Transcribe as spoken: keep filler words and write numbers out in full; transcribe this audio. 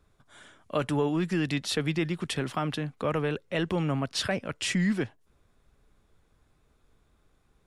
Og du har udgivet dit, så vidt jeg lige kunne tælle frem til, godt og vel, album nummer treogtyve.